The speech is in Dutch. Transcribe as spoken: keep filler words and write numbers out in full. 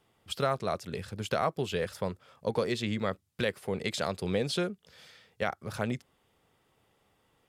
op straat laten liggen. Dus de Apel zegt van, ook al is er hier maar plek voor een x aantal mensen, ja, we gaan niet